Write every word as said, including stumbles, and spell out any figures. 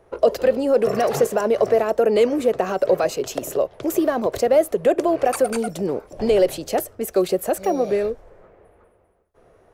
Od prvního dubna už se s vámi operátor nemůže tahat o vaše číslo. Musí vám ho převést do dvou pracovních dnů. Nejlepší čas vyzkoušet Sazka mobil.